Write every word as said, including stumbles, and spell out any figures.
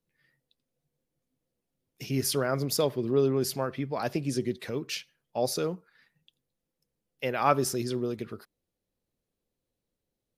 he surrounds himself with really, really smart people. I think he's a good coach also. And obviously he's a really good recruiter.